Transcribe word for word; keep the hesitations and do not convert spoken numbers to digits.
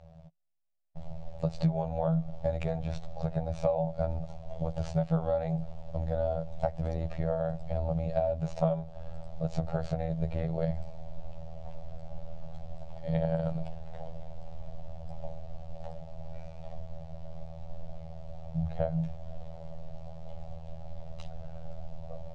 Let's do one more, and again, just click in the cell, and with the sniffer running, I'm gonna activate A P R, and let me add this time, let's impersonate the gateway. And okay.